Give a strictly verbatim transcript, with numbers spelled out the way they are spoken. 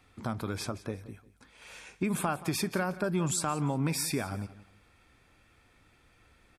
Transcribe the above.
tanto del Salterio. Infatti si tratta di un salmo messianico.